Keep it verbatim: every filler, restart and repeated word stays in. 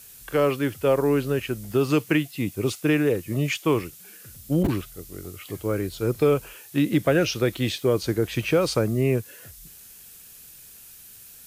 каждый второй, значит, да запретить, расстрелять, уничтожить. Ужас какой-то, что творится. Это... И, и понятно, что такие ситуации, как сейчас, они...